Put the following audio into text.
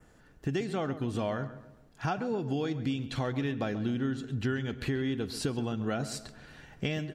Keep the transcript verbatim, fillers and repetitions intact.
Today's articles are how to avoid being targeted by looters during a period of civil unrest and